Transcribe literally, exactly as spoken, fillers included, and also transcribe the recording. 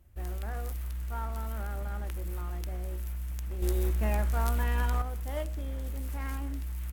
Be careful now, take heed in time.